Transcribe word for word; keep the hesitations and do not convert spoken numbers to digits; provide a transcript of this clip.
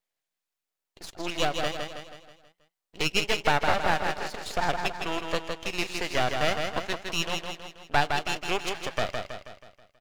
School जाता है, लेकिन जब वापस आता है तो सिर्फ सातवीं फ्लोर तक की लिफ्ट से जाता है और फिर तीनों बाकी तीन फ्लोर छूट जाता है।